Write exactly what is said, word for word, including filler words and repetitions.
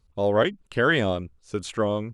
"All right, carry on," said Strong.